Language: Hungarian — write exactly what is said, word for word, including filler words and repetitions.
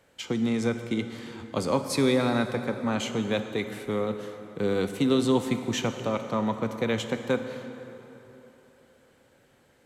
Hogy nézett ki, az akciójeleneteket máshogy vették föl, filozófikusabb tartalmakat kerestek, tehát